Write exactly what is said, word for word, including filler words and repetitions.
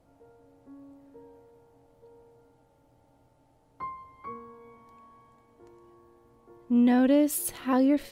Notice how you're